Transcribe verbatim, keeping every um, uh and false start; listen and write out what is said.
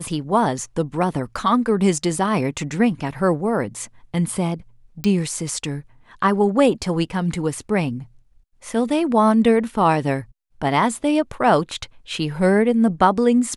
he was, the brother conquered his desire to drink at her words, and said, "Dear sister, I will wait till we come to a spring." So they wandered farther, but as they approached, she heard in the bubbling spring